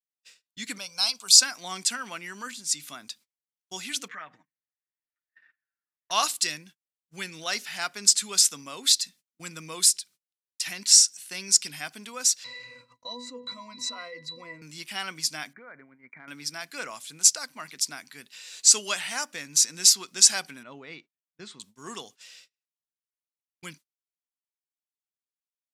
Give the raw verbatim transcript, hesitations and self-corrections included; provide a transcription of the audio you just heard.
You can make nine percent long-term on your emergency fund. Well, here's the problem. Often, when life happens to us the most, when the most tense things can happen to us, also coincides when the economy's not good. And when the economy's not good, often the stock market's not good. So what happens, and this this happened in oh eight, this was brutal. When